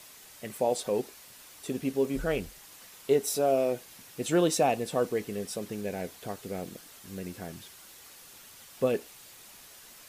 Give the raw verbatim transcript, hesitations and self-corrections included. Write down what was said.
and false hope to the people of Ukraine. It's uh, it's really sad and it's heartbreaking, and it's something that I've talked about many times. But